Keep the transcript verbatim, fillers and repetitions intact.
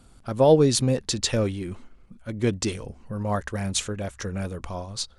"I've always meant to tell you a good deal," remarked Ransford after another pause.